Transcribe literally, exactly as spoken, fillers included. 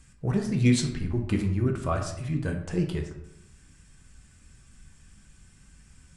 What is the use of people giving you advice if you don't take it?